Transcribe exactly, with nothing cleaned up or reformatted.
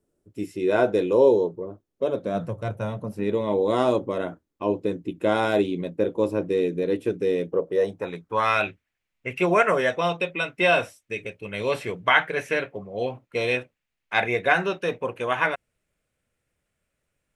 autenticidad del logo, pues. Bueno, te va a tocar también conseguir un abogado para autenticar y meter cosas de derechos de propiedad intelectual. Es que bueno, ya cuando te planteas de que tu negocio va a crecer como vos querés, arriesgándote porque vas a